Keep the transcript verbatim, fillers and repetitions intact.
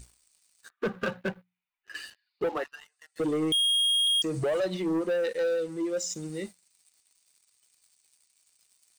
Pô, mas aí o Dembélé ser bola de ouro é, é meio assim, né?